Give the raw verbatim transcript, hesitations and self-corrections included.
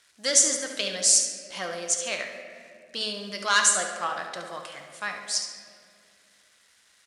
This is the famous Pele's hair, being the glass-like product of volcanic fires.